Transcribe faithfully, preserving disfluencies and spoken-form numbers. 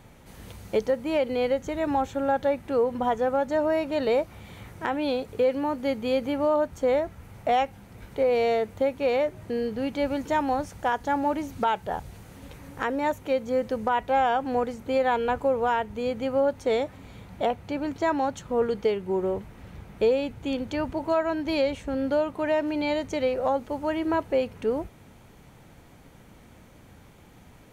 এটা দিয়ে নেড়ে চেড়ে মশলাটা একটু ভাজা ভাজা হয়ে গেলে আমি এর মধ্যে দিয়ে দিব হচ্ছে এক থেকে দুই টেবিল চামচ কাঁচা মরিচ বাটা। আমি আজকে যেহেতু বাটা মরিচ দিয়ে রান্না করব, আর দিয়ে দিব হচ্ছে এক টেবিল চামচ হলুদের গুঁড়ো। এই তিনটে উপকরণ দিয়ে সুন্দর করে আমি নেড়ে চেড়ে অল্প পরিমাপে একটু